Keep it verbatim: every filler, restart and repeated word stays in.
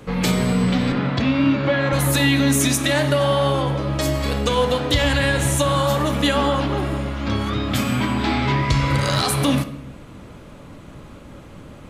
Pero sigo insistiendo que todo tiene solución. Hasta un